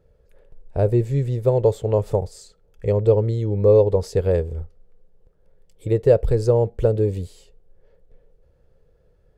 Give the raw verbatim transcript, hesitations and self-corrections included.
avait vu vivant dans son enfance et endormi ou mort dans ses rêves. Il était à présent plein de vie.